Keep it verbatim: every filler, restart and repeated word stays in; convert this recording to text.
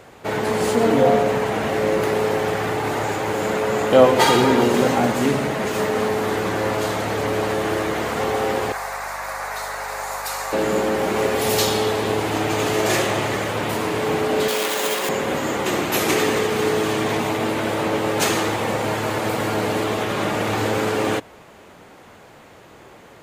Eu tenho aqui.